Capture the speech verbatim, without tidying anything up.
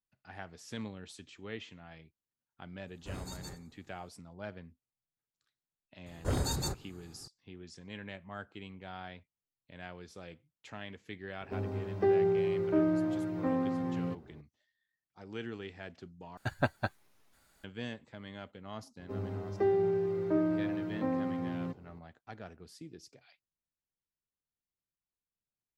I have a similar situation. I, I met a gentleman in two thousand eleven, and he was, he was an internet marketing guy. And I was like trying to figure out how to get into that game, but I was just broke as a joke. And I literally had to borrow an event coming up in Austin. I'm in Austin. We had an event coming up, and I'm like, I got to go see this guy.